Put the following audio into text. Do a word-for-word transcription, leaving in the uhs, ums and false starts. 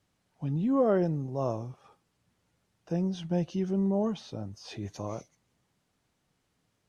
When you are in love, things make even more sense, he thought.